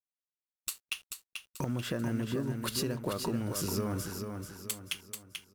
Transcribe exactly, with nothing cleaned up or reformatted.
Omushana nigwo gurikukira kwaka omu nsi zoona.